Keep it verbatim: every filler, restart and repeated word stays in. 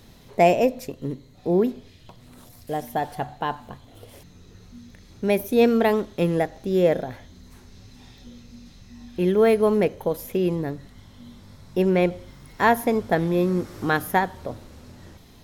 Techi, uy, la sachapapa. Me siembran en la tierra y luego me cocinan y me hacen también masato.